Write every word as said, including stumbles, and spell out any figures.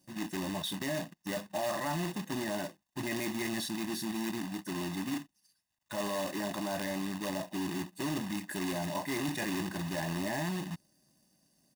gitu loh. Maksudnya tiap orang itu punya punya medianya sendiri-sendiri gitu loh. Jadi kalau yang kemarin gue lakuin itu lebih ke yang oke okay, ini cariin kerjanya,